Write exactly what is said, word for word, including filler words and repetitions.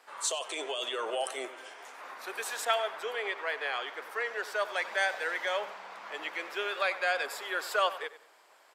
talking while you're walking. So this is how I'm doing it right now. You can frame yourself like that, there we go. And you can do it like that and see yourself.